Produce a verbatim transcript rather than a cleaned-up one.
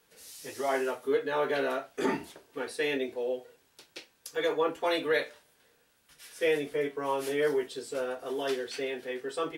and dried it up good. Now I got a my sanding pole. I got one twenty grit sanding paper on there, which is a, a lighter sandpaper. Some people